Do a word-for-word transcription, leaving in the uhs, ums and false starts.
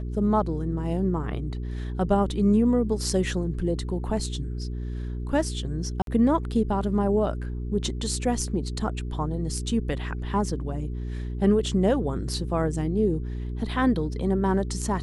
the muddle in my own mind about innumerable social and political questions. Questions I could not keep out of my work, which it distressed me to touch upon in a stupid, haphazard way, and which no one, so far as I knew, had handled in a manner to satisfy